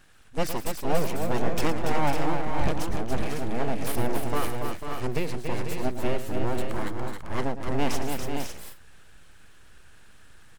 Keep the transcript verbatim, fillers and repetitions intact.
This explosion when ten thousand Pixel would have nearly seen the fire, and these effects would be for the most part rather pernicious.